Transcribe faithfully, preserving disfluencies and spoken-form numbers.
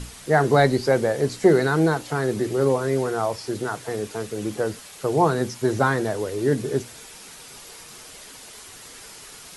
Yeah, I'm glad you said that. It's true. And I'm not trying to belittle anyone else who's not paying attention, because for one, it's designed that way. You're, it's,